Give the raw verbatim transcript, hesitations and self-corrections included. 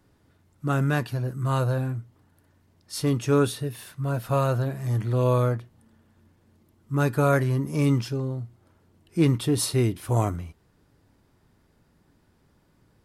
my Immaculate Mother, Saint Joseph, my Father and Lord, my guardian angel, intercede for me.